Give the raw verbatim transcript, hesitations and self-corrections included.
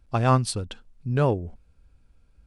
I answered, "No."